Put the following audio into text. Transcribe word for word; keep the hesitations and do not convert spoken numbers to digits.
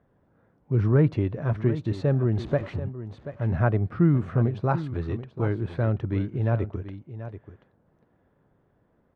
was rated after its December inspection and had improved from its last visit, where it was found to be inadequate.